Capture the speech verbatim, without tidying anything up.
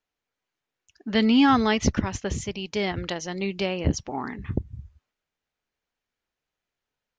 The neon lights across the city dimmed as a new day is born.